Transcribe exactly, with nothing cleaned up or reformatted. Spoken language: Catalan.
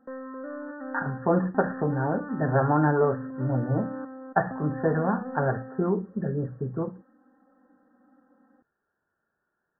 El fons personal de Ramon Alòs Moner es conserva a l'arxiu de l'Institut.